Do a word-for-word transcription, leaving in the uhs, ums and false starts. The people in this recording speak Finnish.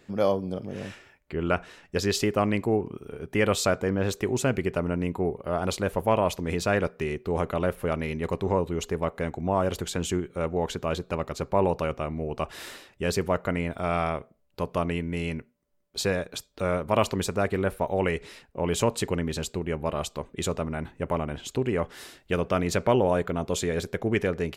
ongelma, joo. Kyllä, ja siis siitä on niinku tiedossa, että ilmeisesti useampikin tämmöinen niinku N S-leffavarasto, mihin säilyttiin tuohon aikaan leffoja, niin joko tuhoutui justiin vaikka jonkun maanjäristyksen sy- vuoksi, tai sitten vaikka se palo tai jotain muuta. Ja esim. Vaikka niin, ää, tota niin, niin se ää, varasto, missä tämäkin leffa oli, oli Sotsiko-nimisen studion varasto, iso tämmöinen japanilainen studio, ja tota, niin se palo aikanaan tosiaan, ja sitten kuviteltiinkin,